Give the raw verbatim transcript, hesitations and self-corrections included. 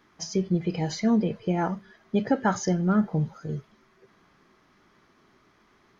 La signification des pierres n'est que partiellement comprise.